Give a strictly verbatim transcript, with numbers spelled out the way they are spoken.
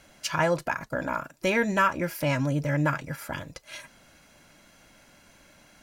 child back or not. They're not your family. They're not your friend.